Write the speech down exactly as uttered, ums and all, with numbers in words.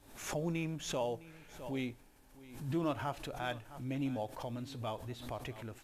phoneme, so we do not have to add many more comments about this particular